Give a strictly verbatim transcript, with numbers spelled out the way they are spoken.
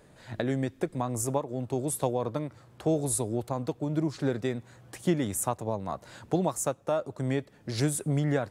Әлеуметтік маңызы бар он тоғыз тауардың тоғызы отандық өндірушілерден тікелей сатып алынады. Бұл мақсатта үкімет жүз миллиард